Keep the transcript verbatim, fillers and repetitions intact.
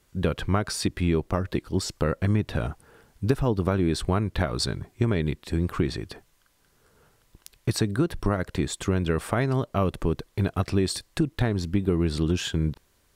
.max C P U particles per emitter. Default value is one thousand, you may need to increase it. It's a good practice to render final output in at least two times bigger resolution